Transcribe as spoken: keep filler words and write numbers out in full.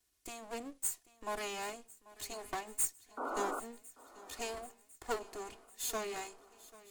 diwynt, moreau, rhywfaint, ddwfn, rhyw, powdwr, sioeau.